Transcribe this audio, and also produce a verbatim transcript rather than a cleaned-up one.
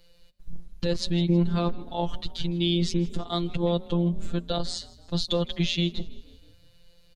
Deswegen haben auch die Chinesen Verantwortung für das, was dort geschieht.